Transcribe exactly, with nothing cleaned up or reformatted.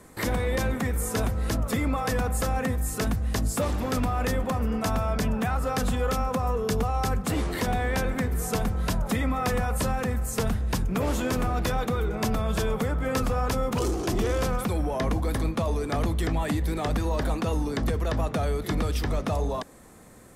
Львица, ты моя царица, сок мой марихуана меня зачаровала. Дикая львица, ты моя царица, нужен алкоголь, но же выпьем за любовь, yeah. Снова ругать кандалы, на руки мои ты надела кандалы. Где пропадаю, ты ночью гадала.